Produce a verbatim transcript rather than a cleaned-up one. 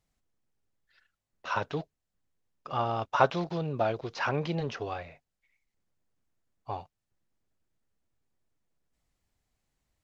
바둑? 아, 바둑은 말고 장기는 좋아해. 어,